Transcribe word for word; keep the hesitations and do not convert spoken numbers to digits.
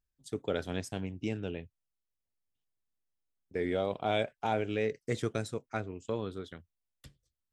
Su corazón está mintiéndole. Debió ha- haberle hecho caso a sus ojos, socio.